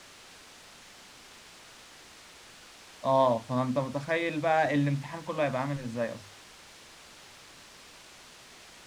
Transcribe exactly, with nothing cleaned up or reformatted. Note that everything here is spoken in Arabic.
اه، فانت متخيل بقى الامتحان كله هيبقى عامل ازاي اصلا.